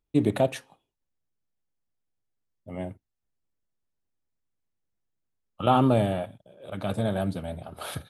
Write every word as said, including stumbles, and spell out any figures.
إيه، بيكاتشو. تمام. لا يا عم، رجعتنا لايام زمان يا عم.